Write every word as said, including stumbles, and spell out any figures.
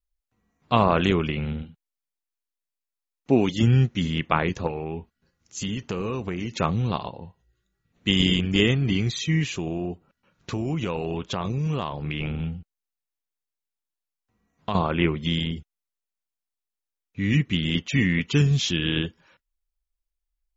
二六零，不因彼白头，即得为长老。彼年龄虚熟，徒有长老名。二六一，于彼具真实，